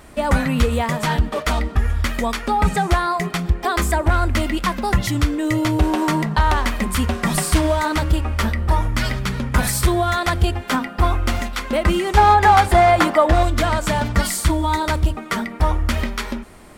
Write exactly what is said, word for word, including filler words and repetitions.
Yeah, we yeah, time to come. What goes around comes around, baby. I thought you knew. Ah, it's Kosuana Kikako, Kosuana Kikako. Baby, you know, no say you go wound yourself. Kosuana Kikako.